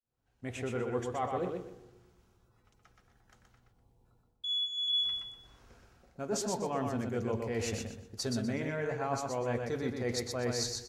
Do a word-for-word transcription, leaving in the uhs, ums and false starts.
Make sure, Make sure that it works, works properly. properly. Now this smoke alarm is in a good location. It's in the main area of the house where all the activity takes place.